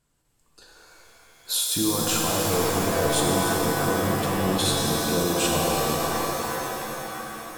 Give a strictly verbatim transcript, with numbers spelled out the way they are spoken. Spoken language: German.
Stuart Schreiber wurde als Sohn von Colin Thomas und Gary Schreiber geboren.